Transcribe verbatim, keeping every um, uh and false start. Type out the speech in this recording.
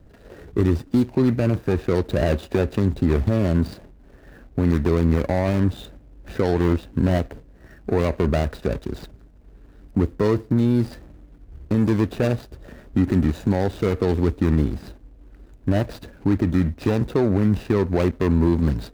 It is equally beneficial to add stretching to your hands when you're doing your arms, shoulders, neck, or upper back stretches. With both knees into the chest, you can do small circles with your knees. Next, we could do gentle windshield wiper movements